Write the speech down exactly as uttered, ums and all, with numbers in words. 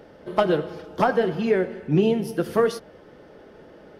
Qadr. Qadr here means the first